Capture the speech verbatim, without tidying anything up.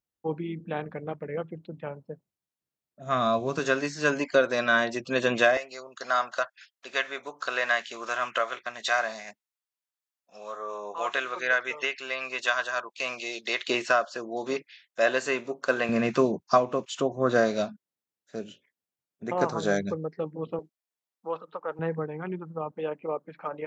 वो भी प्लान करना पड़ेगा फिर तो ध्यान से। हाँ, वो तो जल्दी से जल्दी कर देना है, जितने जन जाएंगे उनके नाम का टिकट भी बुक कर लेना है कि उधर हम ट्रैवल करने जा रहे हैं। और हाँ होटल बिल्कुल वगैरह भी मतलब। देख लेंगे, जहां जहां रुकेंगे डेट के हिसाब से वो भी पहले से ही बुक कर लेंगे, नहीं तो आउट ऑफ स्टॉक हो जाएगा, फिर हाँ दिक्कत हो हाँ जाएगा। बिल्कुल मतलब वो सब वो सब तो करना ही पड़ेगा, नहीं तो फिर वहाँ पे जाके वापस खाली